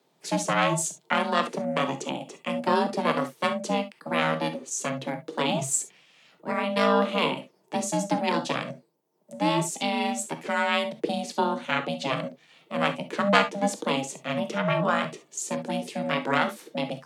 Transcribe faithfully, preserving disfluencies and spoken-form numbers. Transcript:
exercise, I love to meditate and go to that authentic, grounded, centered place where I know, hey, this is the real Jen. This is the kind, peaceful, happy Jen. And I can come back to this place anytime I want, simply through my breath, maybe